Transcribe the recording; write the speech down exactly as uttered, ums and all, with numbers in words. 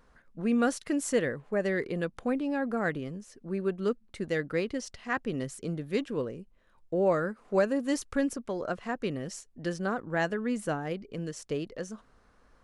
We must consider whether in appointing our guardians we would look to their greatest happiness individually, or whether this principle of happiness does not rather reside in the state as a whole.